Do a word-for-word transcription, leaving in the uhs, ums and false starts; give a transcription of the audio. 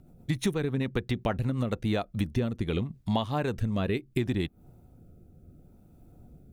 തിരിച്ചുവരവിനെപ്പറ്റി പഠനം നടത്തിയ വിദ്യാർത്ഥികളും മഹാരഥന്മാരെ എതിരേറ്റു